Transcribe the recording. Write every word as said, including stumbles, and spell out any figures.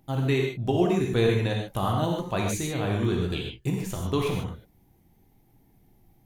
അതിന്റെ ബോഡി റിപ്പയറിങ്ങിന് താങ്ങാവുന്ന പൈസയേ ആയുള്ളൂ എന്നതിൽ എനിക്ക് സന്തോഷമുണ്ട്.